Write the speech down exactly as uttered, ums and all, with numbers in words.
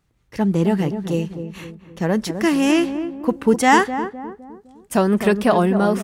그럼 내려갈게. 결혼 축하해. 곧 보자. 전 그렇게 얼마 후